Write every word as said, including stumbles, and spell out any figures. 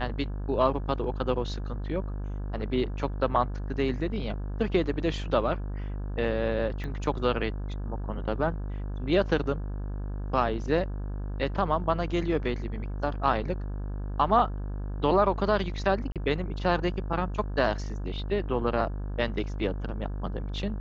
Yani bir, bu Avrupa'da o kadar o sıkıntı yok. Hani bir çok da mantıklı değil dedin ya. Türkiye'de bir de şu da var. E, çünkü çok zarar etmiştim o konuda ben. Şimdi yatırdım faize. E tamam, bana geliyor belli bir miktar aylık. Ama dolar o kadar yükseldi ki benim içerideki param çok değersizleşti. Dolara endeks bir yatırım yapmadığım için.